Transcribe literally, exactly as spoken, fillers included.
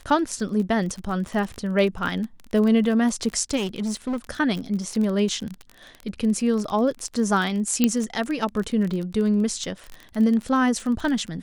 Constantly bent upon theft and rapine, though in a domestic state it is full of cunning and dissimulation. It conceals all its designs, seizes every opportunity of doing mischief, and then flies from punishment.